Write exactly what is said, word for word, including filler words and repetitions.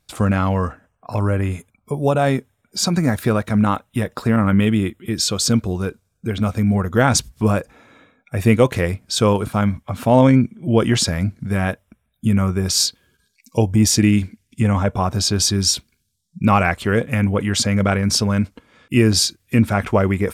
for an hour already. But what I, something I feel like I'm not yet clear on, and maybe it's so simple that there's nothing more to grasp, but I think, okay, so if I'm, I'm following what you're saying, that, you know, this obesity, you know, hypothesis is not accurate, and what you're saying about insulin is in fact why we get